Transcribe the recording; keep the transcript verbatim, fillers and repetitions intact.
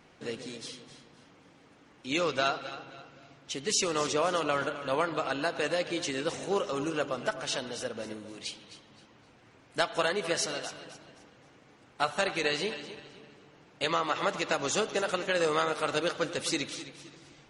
دکیږي. یو دا چې د شیو نوجوان او لوند به الله پیدا کړي چې د خور او لور په دقه شان نظر باندې وګوري. دا قرآنی فیصله ده. اثر کې راځي امام احمد کتاب الزهد کې نقل کړی دی، امام قرطبي خپل تفسیر کې